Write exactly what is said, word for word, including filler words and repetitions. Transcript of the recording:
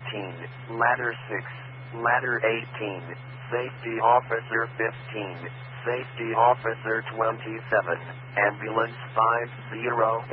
fifteen, ladder six, ladder eighteen, safety officer fifteen, safety officer twenty-seven, ambulance five zero